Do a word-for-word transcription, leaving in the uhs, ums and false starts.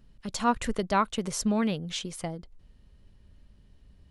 I talked with the doctor this morning, she said.